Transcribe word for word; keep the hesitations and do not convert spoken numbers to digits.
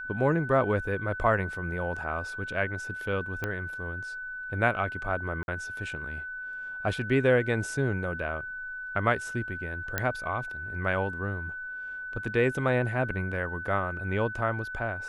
But morning brought with it my parting from the old house, which Agnes had filled with her influence, and that occupied my mind sufficiently. I should be there again soon, no doubt. I might sleep again, perhaps often, in my old room. But the days of my inhabiting there were gone, and the old time was past.